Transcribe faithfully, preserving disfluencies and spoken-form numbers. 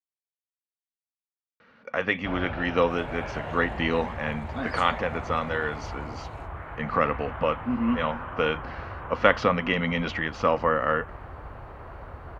I think you would agree, though, that it's a great deal, and the content that's on there is, is incredible. But mm-hmm. you know, the effects on the gaming industry itself are, are